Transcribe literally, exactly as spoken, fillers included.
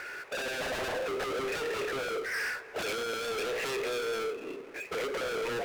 Euh, le fait, c'est que euh, j'essaie de... Vu que mon